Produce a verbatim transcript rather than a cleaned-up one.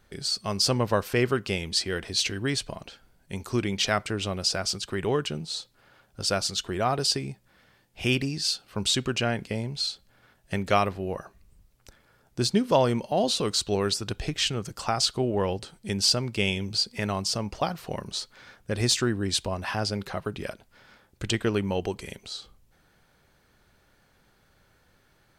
on some of our favorite games here at History Respawned, including chapters on Assassin's Creed Origins, Assassin's Creed Odyssey, Hades from Supergiant Games, and God of War. This new volume also explores the depiction of the classical world in some games and on some platforms that History Respawned hasn't covered yet, particularly mobile games.